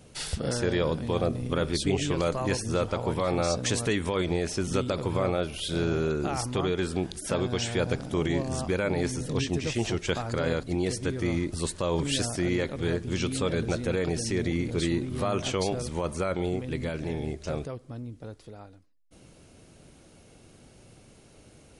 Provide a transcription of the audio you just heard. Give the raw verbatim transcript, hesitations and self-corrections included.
Syria od ponad prawie pięciu lat jest zaatakowana, przez tej wojnie jest zaatakowana z terroryzm z całego świata, który zbierany jest w osiemdziesięciu trzech krajach i niestety zostało wszyscy jakby wyrzucone na terenie Syrii, którzy walczą z władzami legalnymi tam.